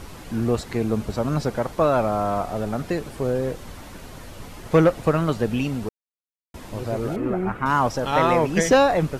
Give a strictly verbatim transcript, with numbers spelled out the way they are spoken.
Los que lo empezaron a sacar para adelante fue, fue lo, fueron los de Blim, güey. O sea, la, la, ajá, o sea, ah, Televisa okay. empezó